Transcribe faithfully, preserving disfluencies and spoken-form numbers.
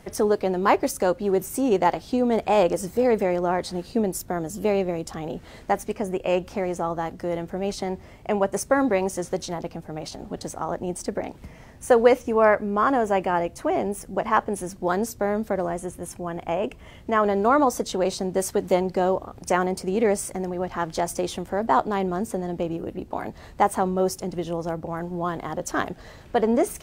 To look in the microscope, you would see that a human egg is very, very large and a human sperm is very, very tiny. That's because the egg carries all that good information, and what the sperm brings is the genetic information, which is all it needs to bring. So with your monozygotic twins, what happens is one sperm fertilizes this one egg. Now in a normal situation, this would then go down into the uterus, and then we would have gestation for about nine months, and then a baby would be born. That's how most individuals are born, one at a time. But in this